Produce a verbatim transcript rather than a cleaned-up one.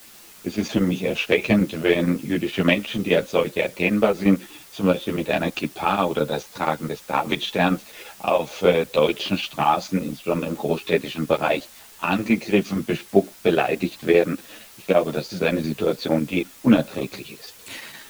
Es ist für mich erschreckend, wenn jüdische Menschen, die als solche erkennbar sind, zum Beispiel mit einer Kippa oder das Tragen des Davidsterns auf äh, deutschen Straßen, insbesondere im großstädtischen Bereich, angegriffen, bespuckt, beleidigt werden. Ich glaube, das ist eine Situation, die unerträglich ist.